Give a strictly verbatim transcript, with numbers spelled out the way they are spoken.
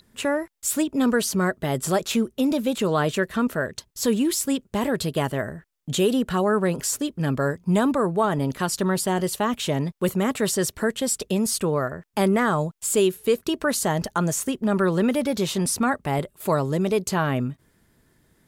Sleep Number Smart Beds let you individualize your comfort so you sleep better together. J D Power ranks Sleep Number number one in customer satisfaction with mattresses purchased in-store. And now, save fifty percent on the Sleep Number Limited Edition Smart Bed for a limited time.